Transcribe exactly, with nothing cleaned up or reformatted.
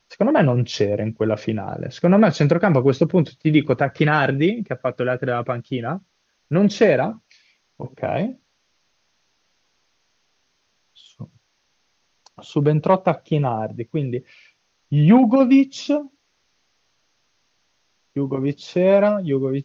Secondo me non c'era in quella finale. Secondo me al centrocampo a questo punto ti dico Tacchinardi, che ha fatto le altre della panchina. Non c'era? Ok. Su- Subentrò Tacchinardi, quindi Jugovic, Jugovic c'era, Jugovic